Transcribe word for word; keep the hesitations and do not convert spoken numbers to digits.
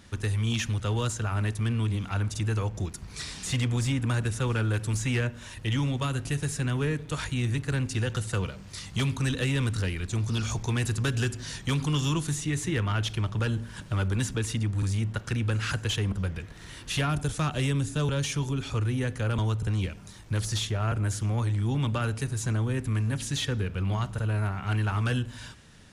وتهميش متواصل عانت منه على امتداد عقود. سيدي بوزيد، مهد الثورة التونسية اليوم وبعد ثلاث سنوات تحيي ذكرى انطلاق الثورة. يمكن الأيام تغيرت، يمكن الحكومات تبدلت، يمكن الظروف السياسية ما عادش كما قبل، أما بالنسبة لسيدي بوزيد تقريبا حتى شيء ما تبدل. شعار ترفع أيام الثورة شغل، حرية، كرامة وطنية. نفس الشعار نسمعوه اليوم بعد ثلاث سنوات من نفس الشباب المعطل عن العمل